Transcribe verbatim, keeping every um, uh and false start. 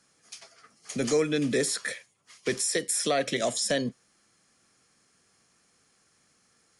The golden disc, which sits slightly off-center,